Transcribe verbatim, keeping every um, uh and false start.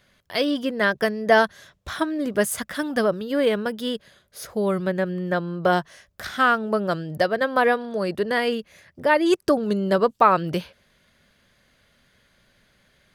ꯑꯩꯒꯤ ꯅꯥꯀꯟꯗ ꯐꯝꯂꯤꯕ ꯁꯛꯈꯪꯗꯕ ꯃꯤꯑꯣꯏ ꯑꯃꯒꯤ ꯁꯣꯔ ꯃꯅꯝ ꯅꯝꯕ ꯈꯥꯡꯕ ꯉꯝꯗꯕꯅ ꯃꯔꯝ ꯑꯣꯏꯗꯨꯅ ꯑꯩ ꯒꯥꯔꯤ ꯇꯣꯡꯃꯤꯟꯅꯕ ꯄꯥꯝꯗꯦ꯫